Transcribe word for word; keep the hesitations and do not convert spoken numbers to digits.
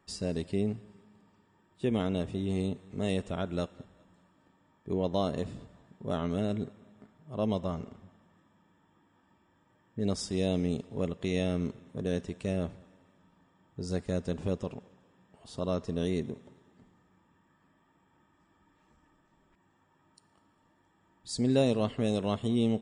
السالكين جمعنا فيه ما يتعلق بوظائف وأعمال رمضان من الصيام والقيام والاعتكاف وزكاة الفطر وصلاة العيد. بسم الله الرحمن الرحيم.